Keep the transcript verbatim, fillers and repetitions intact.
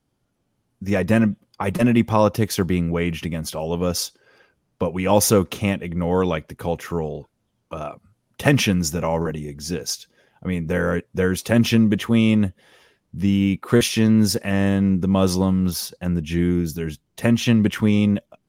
the identity identity politics are being waged against all of us, but we also can't ignore like the cultural uh, tensions that already exist. I mean, there are, there's tension between the Christians and the Muslims and the Jews. There's tension between